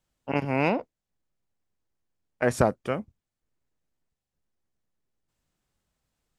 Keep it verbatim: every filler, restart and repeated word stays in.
Ujú, exacto.